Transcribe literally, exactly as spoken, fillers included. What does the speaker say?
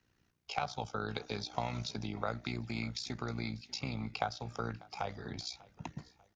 Castleford is home to the Rugby League Super League team Castleford Tigers.